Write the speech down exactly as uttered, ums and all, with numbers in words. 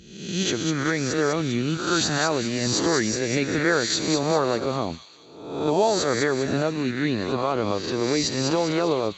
Each of them brings their own unique personality and stories that make the barracks feel more like a home. The walls are bare with an ugly green at the bottom up to the waist and dull yellow up